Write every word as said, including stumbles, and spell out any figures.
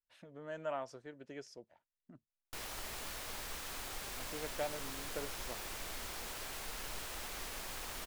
بما ان العصافير بتيجي الصبح. حسيتك فعلا ان انت لسه صح.